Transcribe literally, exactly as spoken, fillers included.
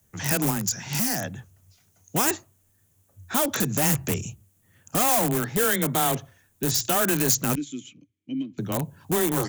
headlines ahead. What? How could that be? Oh, we're hearing about the start of this now. This is a month ago. We were